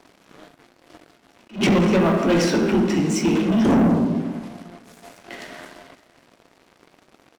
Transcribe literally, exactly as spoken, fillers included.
Ci mettiamo appresso tutte insieme.